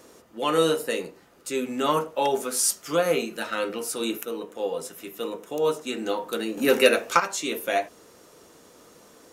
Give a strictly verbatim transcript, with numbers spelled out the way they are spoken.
One other thing, do not overspray the handle so you fill the pores. If you fill the pores, you're not gonna, you'll get a patchy effect.